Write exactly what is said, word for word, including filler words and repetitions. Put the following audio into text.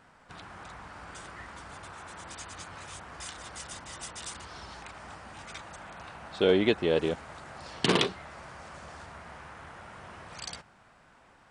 So you get the idea.